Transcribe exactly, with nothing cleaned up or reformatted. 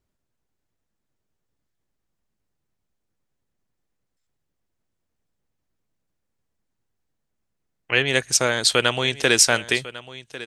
Oye, mira que sa- suena muy interesante.